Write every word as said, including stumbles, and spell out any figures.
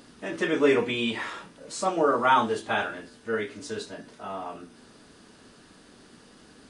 And typically it'll be somewhere around this pattern. It's very consistent. Um,